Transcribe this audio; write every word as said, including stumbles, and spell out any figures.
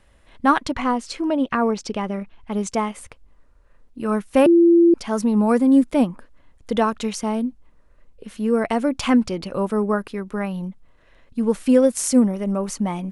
not to pass too many hours together at his desk. "Your face tells me more than you think," the doctor said. "If you are ever tempted to overwork your brain, you will feel it sooner than most men.